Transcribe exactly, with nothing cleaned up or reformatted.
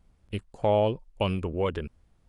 A call on the warden.